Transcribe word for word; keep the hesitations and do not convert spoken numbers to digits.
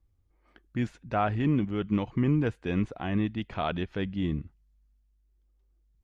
Bis dahin wird noch mindestens eine Dekade vergehen.